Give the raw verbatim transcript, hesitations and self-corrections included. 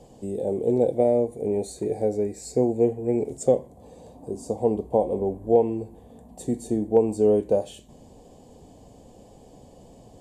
the um, inlet valve, and you'll see it has a silver ring at the top. It's a Honda part number one two two one zero dash